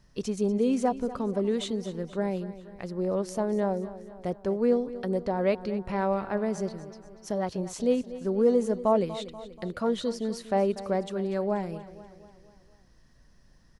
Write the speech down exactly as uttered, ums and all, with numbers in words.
It is in these upper convolutions of the brain, as we also know, that the will and the directing power are resident, so that in sleep the will is abolished and consciousness fades gradually away.